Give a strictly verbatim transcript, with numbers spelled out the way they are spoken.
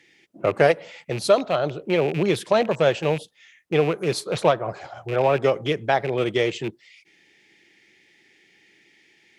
Okay. And sometimes, you know, we as claim professionals, you know, it's, it's like, okay, we don't want to go get back into litigation.